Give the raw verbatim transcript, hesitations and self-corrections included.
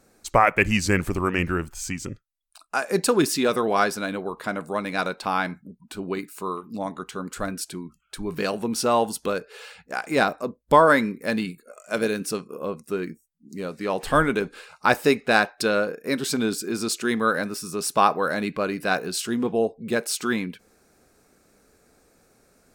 spot that he's in for the remainder of the season. Uh, until we see otherwise, and I know we're kind of running out of time to wait for longer term trends to to avail themselves. But yeah, uh, barring any evidence of, of the you know the alternative, I think that uh, Anderson is is a streamer, and this is a spot where anybody that is streamable gets streamed.